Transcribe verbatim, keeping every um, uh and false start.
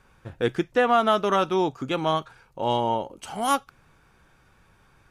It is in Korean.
네, 그때만 하더라도 그게 막 어, 정확